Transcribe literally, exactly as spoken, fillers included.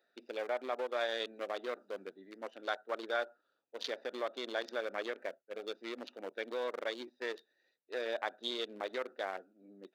y celebrar la boda en Nueva York, donde vivimos en la actualidad, o si hacerlo aquí en la isla de Mallorca. Pero decidimos, como tengo raíces eh, aquí en Mallorca, mis